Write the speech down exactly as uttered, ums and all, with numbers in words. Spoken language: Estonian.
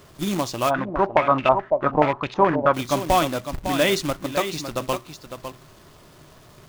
viimasel ajanud propaganda ja provokatsioonide abil kampaaniad, mille eesmärk on takistada